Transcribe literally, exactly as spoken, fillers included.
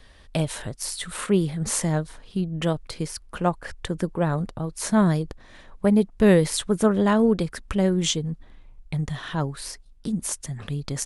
efforts to free himself, he dropped his clock to the ground outside, when it burst with a loud explosion, and the house instantly disappeared.